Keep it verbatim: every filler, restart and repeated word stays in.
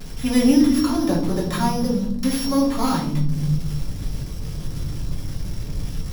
He reviewed his conduct with a kind of dismal pride.